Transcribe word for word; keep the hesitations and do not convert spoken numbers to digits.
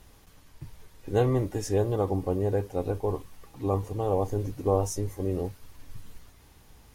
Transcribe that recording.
Finalmente ese año la compañía Elektra Records lanzó una grabación titulada "Symphony No.